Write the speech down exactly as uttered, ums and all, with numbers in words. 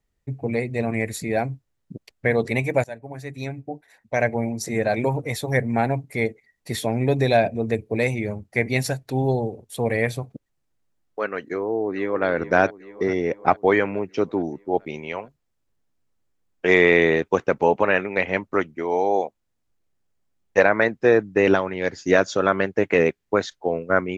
del cole- de la universidad, pero tiene que pasar como ese tiempo para considerar los, esos hermanos que, que son los de la, los del colegio. ¿Qué piensas tú sobre eso? Bueno, yo, Diego, la verdad, eh, apoyo mucho tu, tu opinión. Eh, pues te puedo poner un ejemplo. Yo, sinceramente, de la universidad solamente quedé pues con un amigo